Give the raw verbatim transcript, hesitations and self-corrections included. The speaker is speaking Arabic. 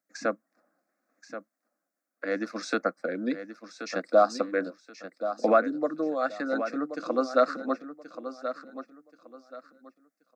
اكسب اكسب هي دي فرصتك فاهمني، هي دي فرصتك مش هتلاقي احسن منها، مش هتلاقي احسن. وبعدين برضو عشان انشيلوتي خلاص ده اخر ماتش، خلاص ده اخر ماتش، خلاص ده اخر ماتش